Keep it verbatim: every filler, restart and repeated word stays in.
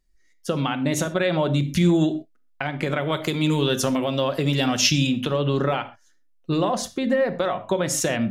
Insomma, ne sapremo di più anche tra qualche minuto, insomma, quando Emiliano ci introdurrà l'ospite, però come sempre